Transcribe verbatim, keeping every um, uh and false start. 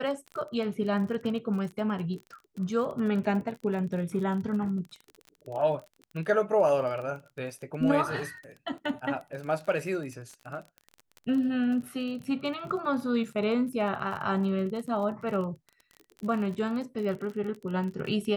fresco y el cilantro tiene como este amarguito. Yo me encanta el culantro, el cilantro no mucho. Wow, nunca lo he probado, la verdad. Este, ¿cómo no. es? Es, ajá, es más parecido, dices. Ajá. Uh-huh, sí, sí tienen como su diferencia a, a nivel de sabor, pero bueno, yo en especial prefiero el culantro. Y si